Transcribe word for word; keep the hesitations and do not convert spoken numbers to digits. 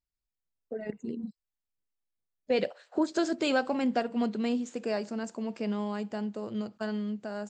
por el clima. Pero justo eso te iba a comentar, como tú me dijiste que hay zonas como que no hay tanto, no tantas